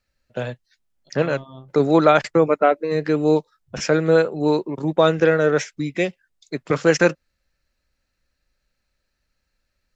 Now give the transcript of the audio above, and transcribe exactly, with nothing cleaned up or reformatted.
है है ना। हाँ तो वो लास्ट में बताते हैं कि वो असल में वो रूपांतरण रस पी के एक प्रोफेसर